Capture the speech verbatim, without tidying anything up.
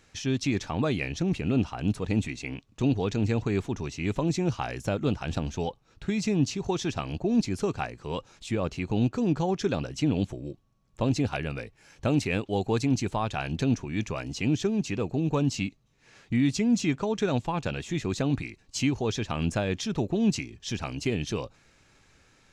世纪场外衍生品论坛昨天举行，中国证监会副主席方星海在论坛上说，推进期货市场供给侧改革需要提供更高质量的金融服务。方星海认为，当前我国经济发展正处于转型升级的攻关期，与经济高质量发展的需求相比，期货市场在制度供给、市场建设、